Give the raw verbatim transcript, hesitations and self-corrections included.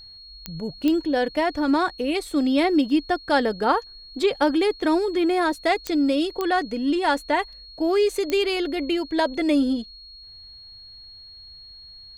Booking क्लर्कै थमां एह् सुनियै मिगी धक्का लग्गा जे अगले त्र'ऊं दिनें आस्तै चेन्नई कोला दिल्ली आस्तै कोई सिद्धी रेलगड्डी उपलब्ध नेईं ही।